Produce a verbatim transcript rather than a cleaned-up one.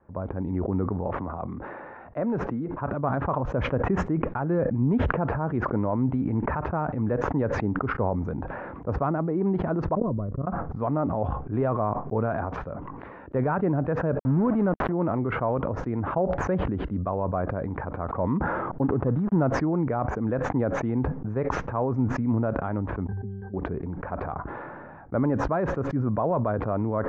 Mitarbeitern in die Runde geworfen haben. Amnesty hat aber einfach aus der Statistik alle Nicht-Kataris genommen, die in Katar im letzten Jahrzehnt gestorben sind. Das waren aber eben nicht alles Bauarbeiter, sondern auch Lehrer oder Ärzte. Der Guardian hat deshalb nur die Nationen angeschaut, aus denen hauptsächlich die Bauarbeiter in Katar kommen. Und unter diesen Nationen gab es im letzten Jahrzehnt sechstausendsiebenhunderteinundfünfzig Tote in Katar. Wenn man jetzt weiß, dass diese Bauarbeiter nur